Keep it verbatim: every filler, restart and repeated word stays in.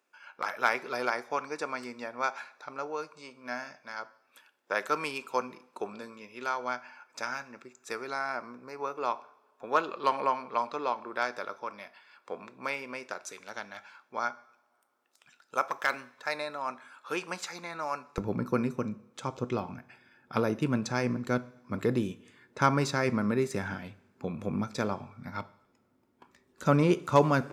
หลายหลายหลายหลายคนก็จะมายืนยันว่าทำแล้วเวิร์กจริงนะนะครับแต่ก็มีคนกลุ่มนึงอย่างที่เล่าว่าอาจารย์อย่าไปเสียเวลาไม่เวิร์กหรอกผมว่าลองลองลองทดลองดูได้แต่ละคนเนี่ยผมไม่ไม่ตัดสินแล้วกันนะว่ารับประกันใช่แน่นอนเฮ้ยไม่ใช่แน่นอนแต่ผมเป็นคนที่คนชอบทดลองอะอะไรที่มันใช่มันก็มันก็ดีถ้าไม่ใช่มันไม่ได้เสียหายผมผมมักจะลองนะครับคราวนี้เขามา